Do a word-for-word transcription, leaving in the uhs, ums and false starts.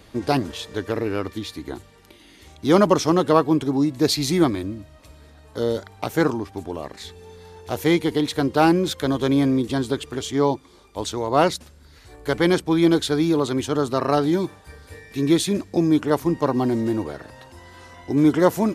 trenta anys de carrera artística. Hi ha una persona que va contribuir decisivament eh, a fer-los populars, a fer que aquells cantants que no tenien mitjans d'expressió al seu abast, que apenas podien accedir a les emissores de ràdio, tinguessin un micròfon permanentment obert. Un micròfon